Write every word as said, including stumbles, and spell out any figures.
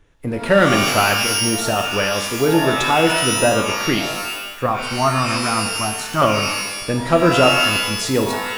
In the Currumin tribe of New South Wales, the wizard retires to the bed of a creek, drops water on a round flat stone, then covers up and conceals it.